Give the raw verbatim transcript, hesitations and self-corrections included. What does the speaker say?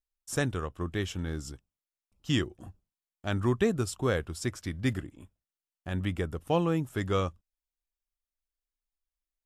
center of rotation is Q, and rotate the square to sixty degrees, and we get the following figure.